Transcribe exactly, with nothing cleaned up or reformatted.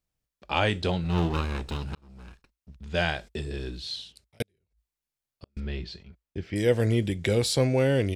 I don't know why I don't have a Mac. That is amazing. If you ever need to go somewhere and you